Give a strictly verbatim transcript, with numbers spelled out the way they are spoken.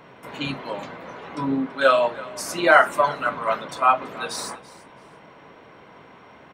people who will see our phone number on the top of this